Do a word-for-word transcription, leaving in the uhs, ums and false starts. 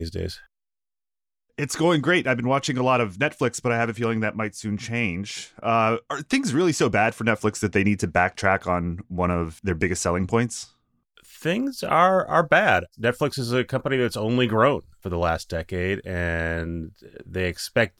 these days? It's going great. I've been watching a lot of Netflix, but I have a feeling that might soon change. Uh, are things really so bad for Netflix that they need to backtrack on one of their biggest selling points? Things are are bad. Netflix is a company that's only grown for the last decade, and they expect